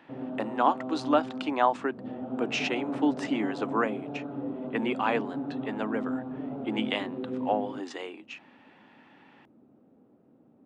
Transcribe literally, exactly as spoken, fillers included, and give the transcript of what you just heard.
and naught was left King Alfred but shameful tears of rage, in the island, in the river, in the end of all his age.